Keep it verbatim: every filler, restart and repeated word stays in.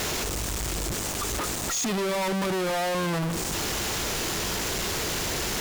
сериал «Марианна».